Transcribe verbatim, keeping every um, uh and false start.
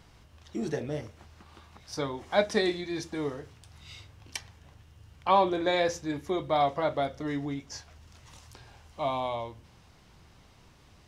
He was that man. So I tell you this story. I only lasted in football probably about three weeks. Uh,